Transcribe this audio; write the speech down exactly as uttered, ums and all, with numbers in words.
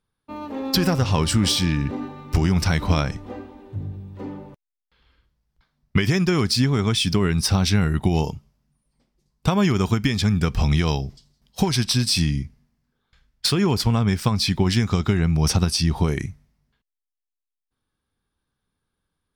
最大的好处是不用太快。每天都有机会和许多人擦身而过，他们有的会变成你的朋友，或是知己，所以我从来没放弃过任何跟人摩擦的机会。